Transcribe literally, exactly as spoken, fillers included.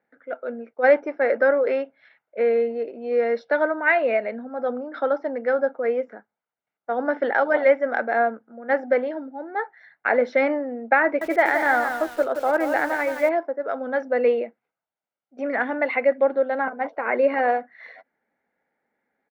الquality فيقدروا إيه، آآ ي يشتغلوا معايا، لإن هُم ضامنين خلاص إن الجودة كويسة، فهُم في الأول لازم أبقى مناسبة ليهم هُم، علشان بعد كده أنا أحط الأسعار اللي أنا عايزاها فتبقى مناسبة ليّا، دي من أهم الحاجات برضه اللي أنا عملت عليها